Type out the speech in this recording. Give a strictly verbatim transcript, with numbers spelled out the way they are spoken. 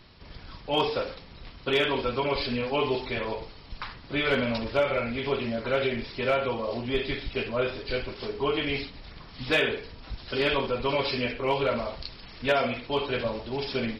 Osam. Prijedlog za donošenje odluke o privremenoj zabrani izvođenja građevinskih radova u dvije tisuće dvadeset četvrtoj godini. Devet. Prijedlog za donošenje programa javnih potreba u društvenim